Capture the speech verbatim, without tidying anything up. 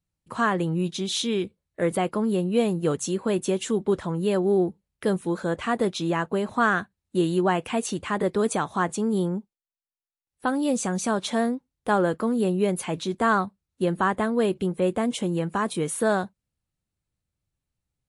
跨领域知识，而在工研院有机会接触不同业务，更符合他的职涯规划，也意外开启他的多角化经营。方彦祥笑称，到了工研院才知道，研发单位并非单纯研发角色，